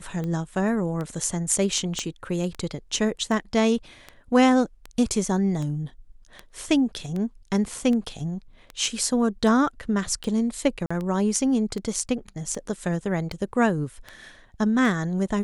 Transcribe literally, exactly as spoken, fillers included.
of her lover or of the sensation she'd created at church that day, well, it is unknown. Thinking and thinking, she saw a dark masculine figure arising into distinctness at the further end of the grove, a man without